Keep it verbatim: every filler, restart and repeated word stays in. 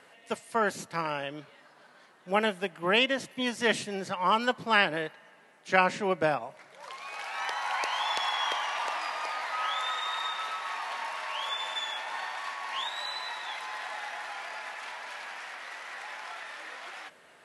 the first time, one of the greatest musicians on the planet, Joshua Bell.